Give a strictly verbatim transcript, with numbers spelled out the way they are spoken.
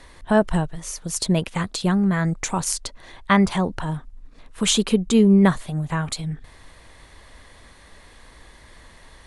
Her purpose was to make that young man trust and help her, for she could do nothing without him.